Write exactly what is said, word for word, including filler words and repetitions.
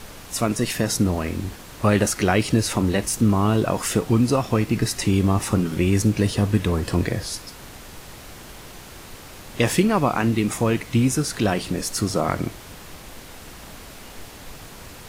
zwanzig Vers neun, weil das Gleichnis vom letzten Mal auch für unser heutiges Thema von wesentlicher Bedeutung ist. Er fing aber an, dem Volk dieses Gleichnis zu sagen.